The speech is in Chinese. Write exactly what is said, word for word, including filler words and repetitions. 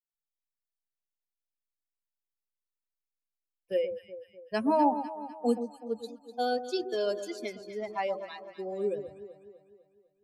对，然后我我呃记得之前其实还有蛮多人